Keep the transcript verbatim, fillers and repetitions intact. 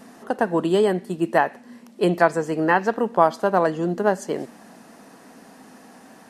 categoria i antiguitat entre els designats a proposta de la Junta de Centre.